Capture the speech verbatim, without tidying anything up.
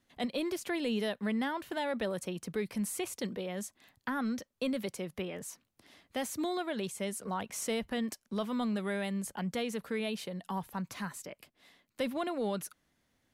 an industry leader renowned for their ability to brew consistent beers and innovative beers. Their smaller releases like Serpent, Love Among the Ruins and Days of Creation are fantastic. They've won awards